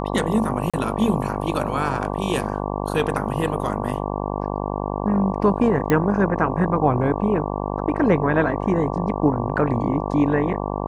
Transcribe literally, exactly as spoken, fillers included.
พี่อยากไปเที่ยวต่างประเทศเหรอพี่ผมถามพี่ก่อนว่าพี่อ่ะเคยไปต่างประเทศมาก่อนไหมอืมตัวพี่เนี่ยยังไม่เคยไปต่างประเทศมาก่อนเลยพี่พี่ก็เล็งไว้หลายๆที่นะอย่างเช่นญี่ปุ่นเกาหลีจีนอะไรเงี้ย